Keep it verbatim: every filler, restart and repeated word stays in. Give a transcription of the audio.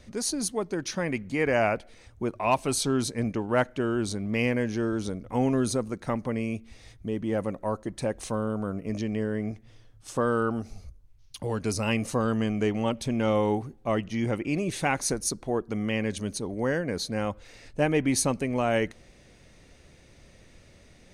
This is what they're trying to get at with officers and directors and managers and owners of the company. Maybe you have an architect firm or an engineering firm or design firm, and they want to know, are, do you have any facts that support the management's awareness? Now, that may be something like,